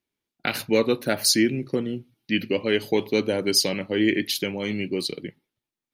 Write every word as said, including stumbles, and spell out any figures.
اخبار را تفسیر می‌کنیم، دیدگاه‌های خود را در رسانه‌های اجتماعی می‌گذاریم